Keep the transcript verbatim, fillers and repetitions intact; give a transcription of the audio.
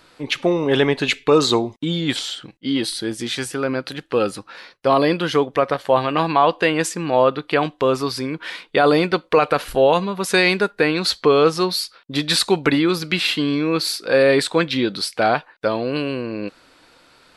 Tipo um elemento de puzzle. Isso, isso, existe esse elemento de puzzle. Então, além do jogo plataforma normal, tem esse modo que é um puzzlezinho. E além do plataforma, você ainda tem os puzzles de descobrir os bichinhos é, escondidos, tá? Então...